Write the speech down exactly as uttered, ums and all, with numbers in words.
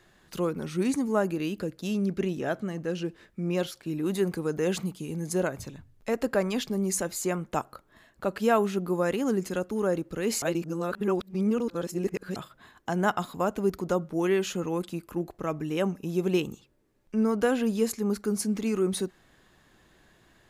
устроена жизнь в лагере и какие неприятные, даже мерзкие люди эн ка вэ дэшники и надзиратели. Это, конечно, не совсем так. Как я уже говорила, литература о репрессиях, она охватывает куда более широкий круг проблем и явлений. Но даже если мы сконцентрируемся